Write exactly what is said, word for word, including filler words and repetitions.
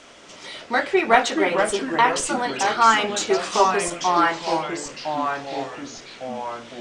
Mercury retrograde is an excellent time to focus on